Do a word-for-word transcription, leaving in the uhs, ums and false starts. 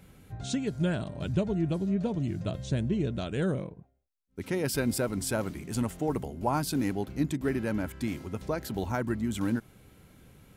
See it now at w w w dot sandia dot aero. The K S N seven seventy is an affordable, W A S-enabled integrated M F D with a flexible hybrid user interface.